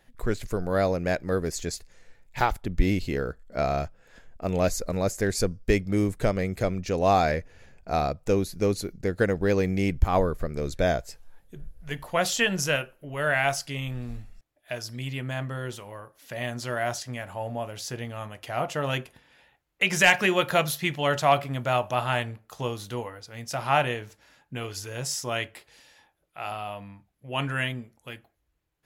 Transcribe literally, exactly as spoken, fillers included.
Christopher Morel and Matt Mervis just have to be here. Uh, unless unless there's a big move coming come July, uh, those those they're going to really need power from those bats. The questions that we're asking as media members or fans are asking at home while they're sitting on the couch are like exactly what Cubs people are talking about behind closed doors. I mean, Sahadev knows this, like um, wondering like